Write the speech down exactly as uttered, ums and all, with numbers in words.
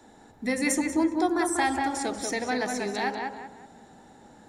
Desde su punto más alto se observa la ciudad